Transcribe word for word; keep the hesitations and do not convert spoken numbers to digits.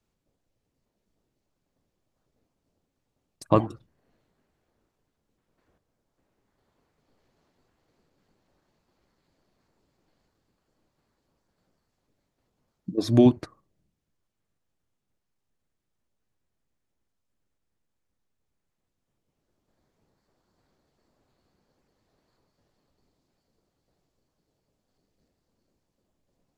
اتفضل. مظبوط.